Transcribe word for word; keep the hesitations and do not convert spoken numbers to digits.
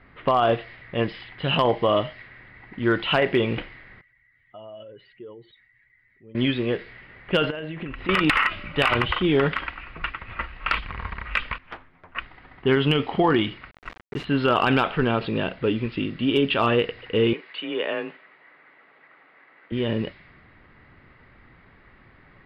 five, and it's to help uh, your typing uh, skills when using it. Because as you can see down here, there's no QWERTY. This is, uh, I'm not pronouncing that, but you can see D H I A T N E N